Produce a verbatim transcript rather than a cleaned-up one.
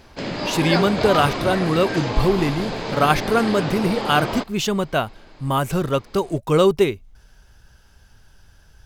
श्रीमंत राष्ट्रांमुळं उद्भवलेली राष्ट्रांमधील ही आर्थिक विषमता माझं रक्त उकळवते.